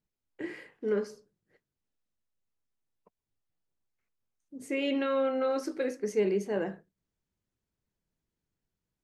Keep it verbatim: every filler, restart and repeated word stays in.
Nos, sí, no, no súper especializada.